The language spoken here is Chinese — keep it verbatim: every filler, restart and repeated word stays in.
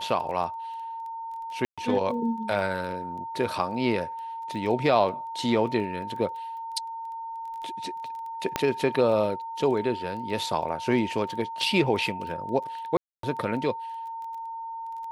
少了，所以说，嗯、呃，这行业这邮票寄邮的人，这个这这这这这个周围的人也少了，所以说这个气候性不成，我我是可能就